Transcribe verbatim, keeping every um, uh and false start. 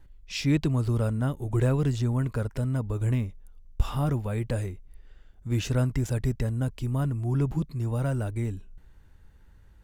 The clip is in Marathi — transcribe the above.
शेतमजुरांना उघड्यावर जेवण करताना बघणे फार वाईट आहे. विश्रांतीसाठी त्यांना किमान मूलभूत निवारा लागेल.